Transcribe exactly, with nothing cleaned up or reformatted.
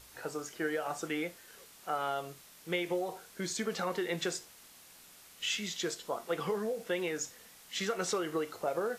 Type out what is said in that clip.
because of his curiosity. Um, Mabel, who's super talented and just, she's just fun. Like, her whole thing is, she's not necessarily really clever,